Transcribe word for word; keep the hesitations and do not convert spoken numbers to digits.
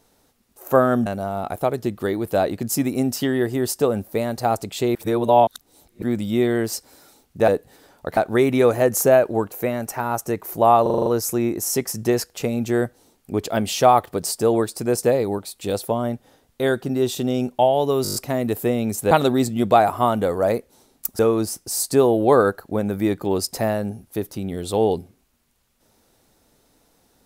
firm, and uh, I thought I did great with that. You can see the interior here still in fantastic shape. They will all through the years. That our radio headset worked fantastic, flawlessly. Six disc changer, which I'm shocked, but still works to this day. It works just fine. Air conditioning, all those kind of things. That's kind of the reason you buy a Honda, right? Those still work when the vehicle is ten, fifteen years old.